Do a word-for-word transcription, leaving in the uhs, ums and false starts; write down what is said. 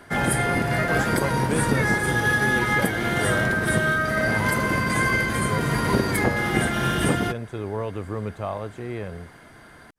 Into the world of rheumatology and